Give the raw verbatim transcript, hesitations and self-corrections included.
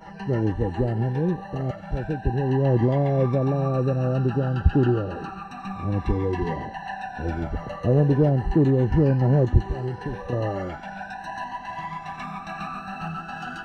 There we go, John Henry. Uh, perfect, and here we are live, uh, live in our underground studios. Amateur radio. There we go. Our underground studios here in the heart of San Francisco.